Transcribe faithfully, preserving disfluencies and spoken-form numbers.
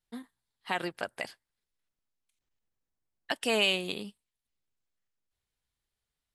Harry Potter. Ok.